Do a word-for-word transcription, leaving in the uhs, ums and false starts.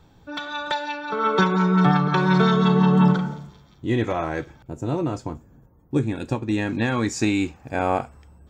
Univibe. That's another nice one. Looking at the top of the amp now, we see our